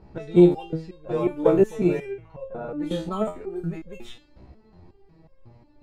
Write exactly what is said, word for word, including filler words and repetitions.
new policy, uh, new policy uh, which is not which